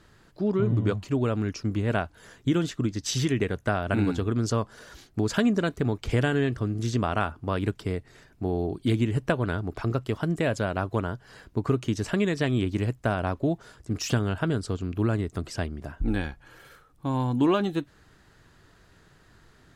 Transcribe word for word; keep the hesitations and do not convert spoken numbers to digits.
꿀을 음. 몇 킬로그램을 준비해라. 이런 식으로 이제 지시를 내렸다라는 음. 거죠. 그러면서 뭐 상인들한테 뭐 계란을 던지지 마라. 뭐 이렇게 뭐 얘기를 했다거나 뭐 반갑게 환대하자라거나 뭐 그렇게 이제 상인회장이 얘기를 했다라고 지금 주장을 하면서 좀 논란이 됐던 기사입니다. 네. 어, 논란이 됐